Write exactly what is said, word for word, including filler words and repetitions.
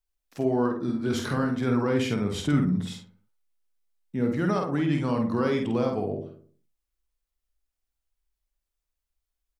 for this current generation of students, you know, if you're not reading on grade level,